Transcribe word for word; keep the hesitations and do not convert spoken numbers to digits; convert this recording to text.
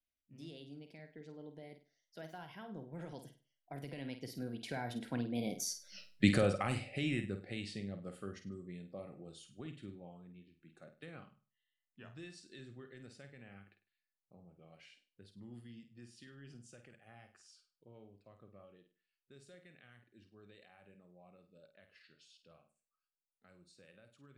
de-aging the characters a little bit. So I thought, how in the world are they going to make this movie two hours and twenty minutes? Because I hated the pacing of the first movie and thought it was way too long and needed to be cut down. Yeah. This is, we're in the second act. Oh my gosh. This movie, this series in second acts. Oh, we'll talk about it. The second act is where they add in a lot of the extra stuff, I would say. That's where